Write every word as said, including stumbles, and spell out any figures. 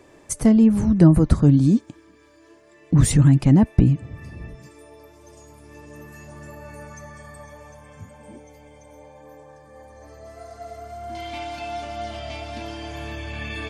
Installez-vous dans votre lit ou sur un canapé.